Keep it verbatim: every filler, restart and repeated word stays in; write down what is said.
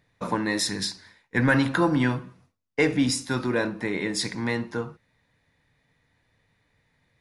japoneses. El manicomio he visto durante el segmento